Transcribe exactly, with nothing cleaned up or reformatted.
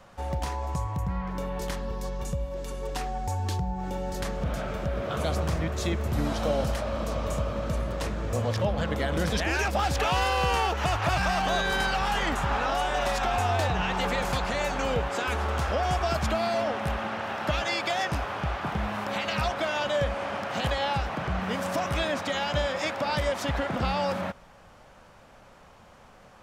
Andersen, nyt tip, Hjulsgaard. Robertskov, han vil gerne løsne skud. Ja, fra Skov! Nej! Nej! Skov! Nej, det bliver forkert nu, tak. Robertskov gør det igen. Han er afgørende. Han er en funklende stjerne, ikke bare i F C København.